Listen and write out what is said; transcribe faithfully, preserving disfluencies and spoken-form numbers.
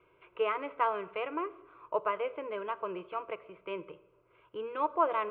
que han estado enfermas o padecen de una condición preexistente y no podrán